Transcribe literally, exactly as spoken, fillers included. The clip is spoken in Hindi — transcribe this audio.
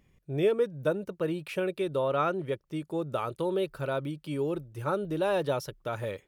नियमित दंत परीक्षण के दौरान व्यक्ति को दाँतों में खराबी की ओर ध्यान दिलाया जा सकता है।